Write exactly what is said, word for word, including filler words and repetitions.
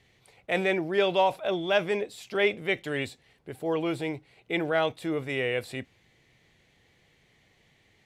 and then reeled off eleven straight victories before losing in round two of the A F C.